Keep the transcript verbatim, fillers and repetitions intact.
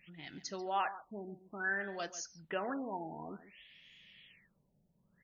him, to watch him learn what's going on.